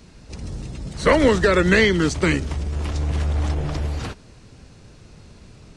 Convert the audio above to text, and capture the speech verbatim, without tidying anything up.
Someone's got to name this thing.